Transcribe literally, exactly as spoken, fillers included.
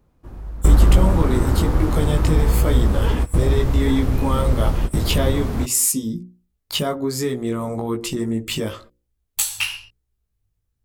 Ekitongole ekiddukanya terefayina ne leediyo y'eggwanga ekya U B C kyaguze emirongooti emipya.